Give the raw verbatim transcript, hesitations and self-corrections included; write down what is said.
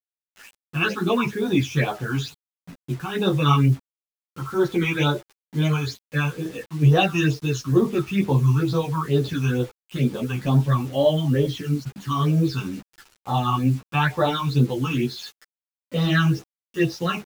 And as we're going through these chapters, it kind of um, occurs to me that, you know, it's, uh, we have this, this group of people who lives over into the kingdom. They come from all nations, tongues, and um, backgrounds and beliefs. And it's like